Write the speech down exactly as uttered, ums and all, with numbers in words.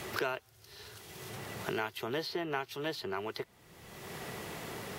We've got a notch on this end, notch on this end. I'm going to take